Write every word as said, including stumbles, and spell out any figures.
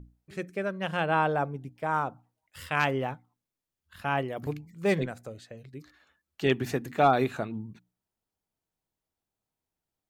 Θετικά ήταν μια χαρά, αλλά αμυντικά χάλια. Χάλια, που δεν είναι ε, αυτό η Celtic. Και επιθετικά είχαν